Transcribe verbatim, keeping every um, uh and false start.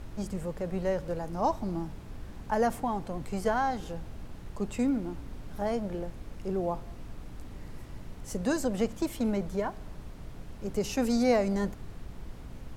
du vocabulaire de la norme, à la fois en tant qu'usage, coutume, règle et loi. Ces deux objectifs immédiats étaient chevillés à une